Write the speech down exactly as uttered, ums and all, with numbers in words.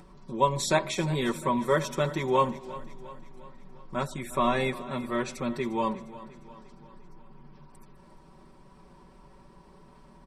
one section here from verse twenty-one. Matthew five and verse twenty-one.